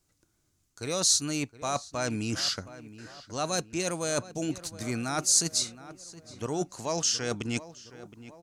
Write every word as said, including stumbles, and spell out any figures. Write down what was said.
Крестный папа Миша. Глава первая, пункт двенадцать. Друг-волшебник.